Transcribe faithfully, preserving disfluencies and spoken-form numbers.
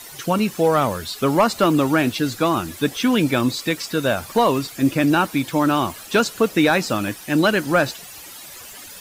twenty-four hours. The rust on the wrench is gone. The chewing gum sticks to the close and cannot be torn off. Just put the ice on it and let it rest